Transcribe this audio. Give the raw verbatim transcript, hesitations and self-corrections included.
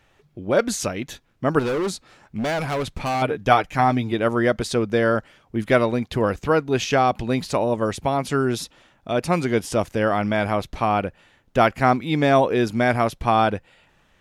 website. Remember those? madhouse pod dot com. You can get every episode there. We've got a link to our Threadless shop, links to all of our sponsors, uh, tons of good stuff there on madhouse pod dot com. Email is madhousepod